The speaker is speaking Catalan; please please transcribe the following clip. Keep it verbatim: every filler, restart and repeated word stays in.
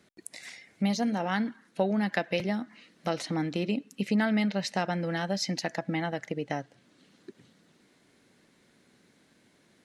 Més endavant fou una capella del cementiri i finalment restà abandonada sense cap mena d'activitat.